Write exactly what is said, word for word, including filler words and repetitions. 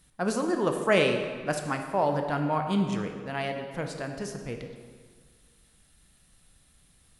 I was a little afraid lest my fall had done more injury than I had at first anticipated.